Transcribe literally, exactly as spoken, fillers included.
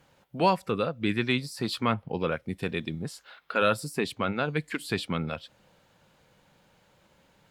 Bu haftada belirleyici seçmen olarak nitelediğimiz kararsız seçmenler ve Kürt seçmenler